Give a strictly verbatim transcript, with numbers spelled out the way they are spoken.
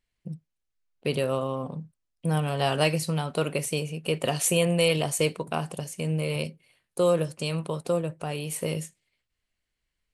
Pero no, no, la verdad que es un autor que sí, sí, que trasciende las épocas, trasciende todos los tiempos, todos los países.